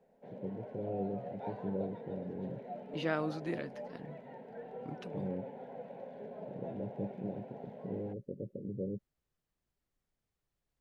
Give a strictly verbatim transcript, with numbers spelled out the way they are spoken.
Camuflagem, não precisa usar visualizador. Já uso direto, cara. Muito bom. É, bastante massa, porque você consegue ver